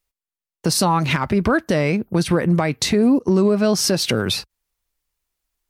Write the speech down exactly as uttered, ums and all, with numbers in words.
The song Happy Birthday was written by two Louisville sisters.